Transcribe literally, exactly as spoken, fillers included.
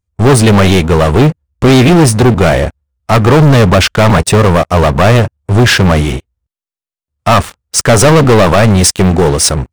Возле моей головы появилась другая, огромная башка матерого алабая, выше моей. «Аф», — сказала голова низким голосом.